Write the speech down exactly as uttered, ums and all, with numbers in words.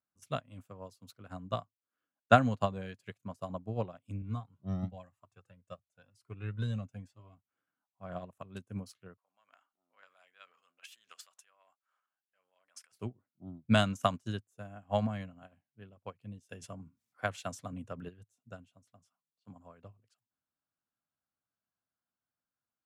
inför vad som skulle hända. Däremot hade jag ju tryckt massa anabola innan. Mm. Bara för att jag tänkte att skulle det bli någonting så har jag i alla fall lite muskler att komma med. Och jag vägde över hundra kilo så att jag, jag var ganska stor. Mm. Men samtidigt eh, har man ju den här lilla pojken i sig som självkänslan inte har blivit den känslan som man har idag. Liksom.